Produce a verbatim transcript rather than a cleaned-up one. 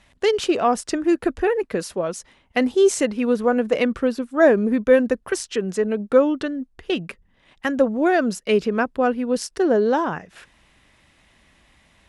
Then she asked him who Copernicus was, and he said he was one of the emperors of Rome who burned the Christians in a golden pig, and the worms ate him up while he was still alive.